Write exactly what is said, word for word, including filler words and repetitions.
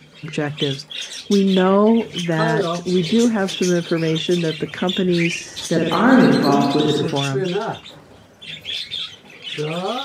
objectives. We know that we do have some information that the companies that are involved with the forum